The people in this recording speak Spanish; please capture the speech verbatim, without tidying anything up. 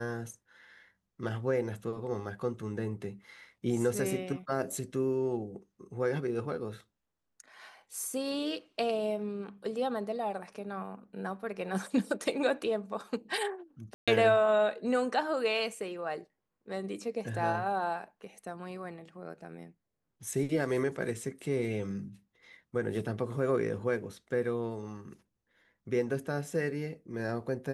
más buena, estuvo como más contundente. Y no sé si tú, Sí. ah, si tú juegas videojuegos. Sí, em, últimamente la verdad es que no, no, porque no, no tengo tiempo. Claro. Pero nunca jugué ese igual. Me han dicho que Ajá. está, que está muy bueno el juego también. Sí, a mí me parece que, mm, bueno, yo tampoco juego videojuegos, pero mm, viendo esta serie me he dado cuenta